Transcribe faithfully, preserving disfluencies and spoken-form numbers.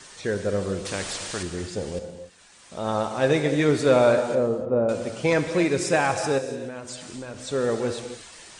shared that over text pretty recently. Uh, I think of you as uh, uh, the, the Complete Assassin, Matt, Matt Sura